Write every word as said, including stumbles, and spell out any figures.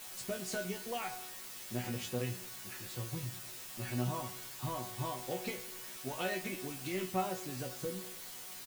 سبنسر يطلع نحن اشترينا، نحن سوينا، نحن ها ها ها اوكي. واي اجري. والجيم باس is a